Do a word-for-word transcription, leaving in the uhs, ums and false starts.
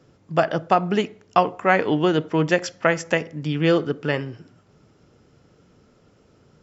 but a public outcry over the project's price tag derailed the plan